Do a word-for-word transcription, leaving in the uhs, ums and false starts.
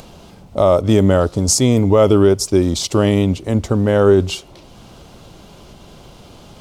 uh, the American scene, whether it's the strange intermarriage